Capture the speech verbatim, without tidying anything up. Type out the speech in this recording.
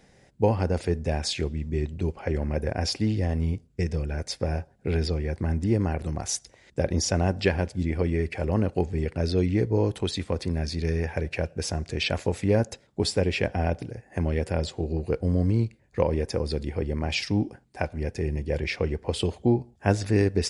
با هدف دستیابی به دو پیامد اصلی، یعنی عدالت و رضایتمندی مردم است. در این سند جهتگیری‌های کلان قوه قضاییه با توصیفاتی نظیر حرکت به سمت شفافیت، گسترش عدل، حمایت از حقوق عمومی، رعایت آزادی‌های مشروع، تقویت نگرش‌های پاسخگو، حذف